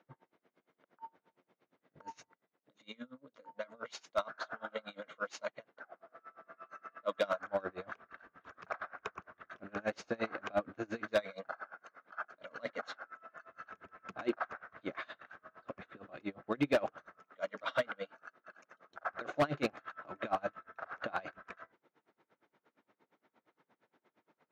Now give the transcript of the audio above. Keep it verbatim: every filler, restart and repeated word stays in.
This view never stops moving even for a second. Oh god, more of you. What did I say about the zigzagging? I don't like it. I, yeah, that's what I feel about you. Where'd you go? God, you're behind me. They're flanking. Oh god, die.